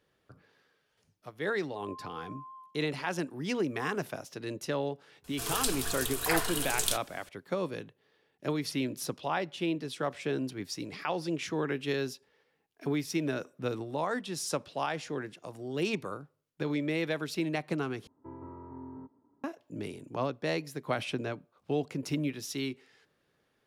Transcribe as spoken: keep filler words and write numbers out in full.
a very long time, and it hasn't really manifested until the economy started to open back up after COVID. And we've seen supply chain disruptions, we've seen housing shortages, and we've seen the, the largest supply shortage of labor that we may have ever seen in economic. What does that mean? Well, it begs the question that we'll continue to see